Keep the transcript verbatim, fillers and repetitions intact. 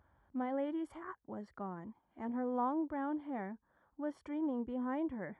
My lady's hat was gone, and her long brown hair was streaming behind her.